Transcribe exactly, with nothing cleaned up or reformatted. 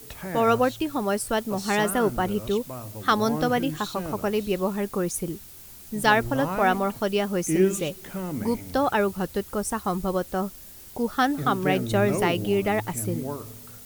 পৰৱৰ্তী সময়ছোৱাত মহাৰাজা উপাধিটো সামন্তবাদী শাসকসকলে ব্যৱহাৰ কৰিছিল, যাৰ ফলত পৰামৰ্শ দিয়া হৈছিল যে গুপ্ত আৰু ঘটোৎকচা সম্ভৱতঃ কুশান সাম্ৰাজ্যৰ জাইগিৰদাৰ আছিল।